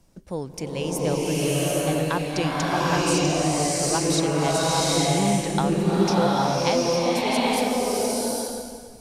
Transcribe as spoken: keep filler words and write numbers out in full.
Multiple delays they'll bring you an update on how Supreme corruption has ballooned out of control, and of course there's also